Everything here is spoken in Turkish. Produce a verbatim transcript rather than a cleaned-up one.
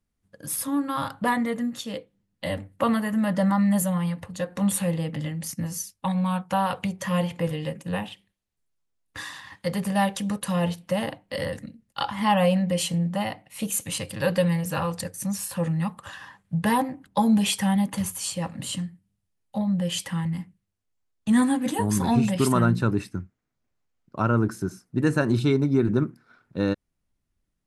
Sonra ben dedim ki e, bana dedim ödemem ne zaman yapılacak bunu söyleyebilir misiniz? Onlar da bir tarih belirlediler. E, dediler ki bu tarihte e, her ayın beşinde fix bir şekilde ödemenizi alacaksınız, sorun yok. Ben on beş tane test işi yapmışım. on beş tane. İnanabiliyor musun? on beş. Hiç on beş durmadan tane. çalıştın. Aralıksız. Bir de sen işe yeni girdim.